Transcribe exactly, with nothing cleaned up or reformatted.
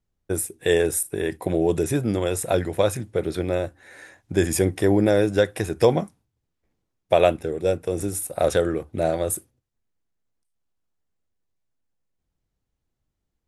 Este, como vos decís, no es algo fácil, pero es una decisión que una vez ya que se toma, para adelante, ¿verdad? Entonces, hacerlo, nada más.